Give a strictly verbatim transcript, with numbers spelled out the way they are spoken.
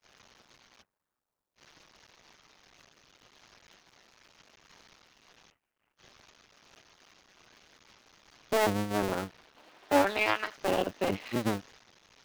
Bueno, bueno, no van a esperarte.